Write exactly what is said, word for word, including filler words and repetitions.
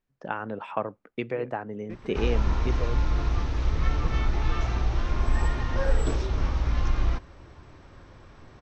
عن الحرب، ابعد عن الانتقام، ابعد.